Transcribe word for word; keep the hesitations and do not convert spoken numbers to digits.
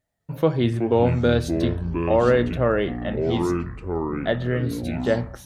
For his bombastic oratory and his adherence to Jack's